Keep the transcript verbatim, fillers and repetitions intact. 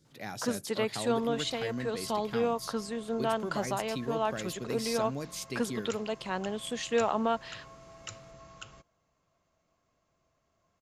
Kız direksiyonu şey yapıyor, sallıyor, kız yüzünden kaza yapıyorlar, çocuk ölüyor. Kız bu durumda kendini suçluyor ama